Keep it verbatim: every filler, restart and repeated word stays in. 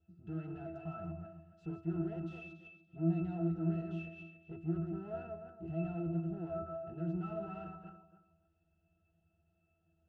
during that time. So if you're rich, you hang out with the rich. If you're poor, you hang out with the poor. And there's not a lot